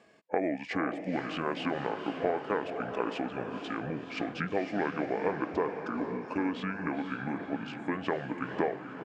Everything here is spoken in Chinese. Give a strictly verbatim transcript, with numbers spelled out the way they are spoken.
Hello， 我是 Chase， 不管你现在是用哪个 Podcast 平台收听我们的节目，手机掏出来给我们按个赞，给我五颗星，留个评论，或者是分享我们的频道。